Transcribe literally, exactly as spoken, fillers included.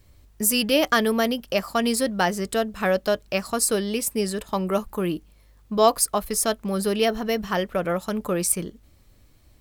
জিদে আনুমানিক এশ নিযুত বাজেটত ভাৰতত এশ চল্লিছ নিযুত সংগ্ৰহ কৰি বক্স অফিচত মজলীয়াভাৱে ভাল প্ৰদৰ্শন কৰিছিল।